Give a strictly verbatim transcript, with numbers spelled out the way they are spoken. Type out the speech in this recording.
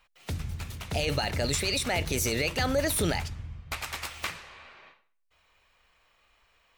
Evbark Alışveriş Merkezi reklamları sunar.